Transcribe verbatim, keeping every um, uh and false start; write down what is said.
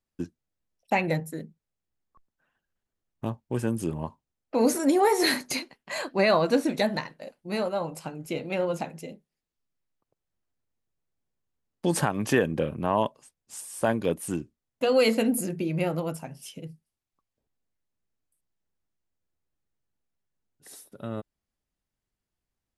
三个字。啊，卫生纸吗？不是，你为什么觉得没有？这是比较难的，没有那种常见，没有那么常见。不常见的，然后三个字，跟卫生纸比，没有那么常见。